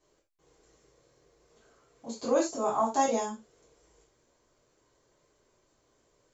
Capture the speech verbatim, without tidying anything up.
устройство алтаря